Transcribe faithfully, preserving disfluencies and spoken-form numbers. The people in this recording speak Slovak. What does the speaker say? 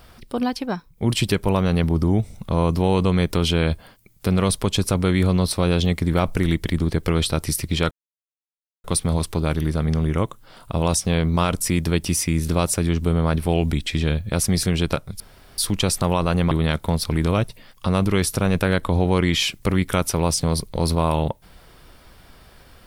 podľa teba? Určite podľa mňa nebudú. Dôvodom je to, že ten rozpočet sa bude vyhodnocovať až niekedy v apríli, prídu tie prvé štatistiky, že ako sme hospodárili za minulý rok. A vlastne v marci dvetisícdvadsať už budeme mať voľby, čiže ja si myslím, že tá súčasná vláda nemá ju nejak konsolidovať. A na druhej strane, tak ako hovoríš, prvýkrát sa vlastne ozval